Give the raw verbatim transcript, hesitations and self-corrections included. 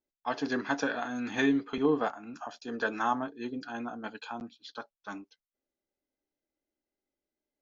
Außerdem hatte er einen hellen Pullover an, auf dem der Name irgendeiner amerikanischen Stadt stand.